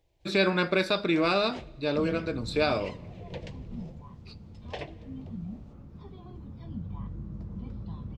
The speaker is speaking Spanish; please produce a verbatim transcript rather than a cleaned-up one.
Si era una empresa privada, ya lo hubieran denunciado.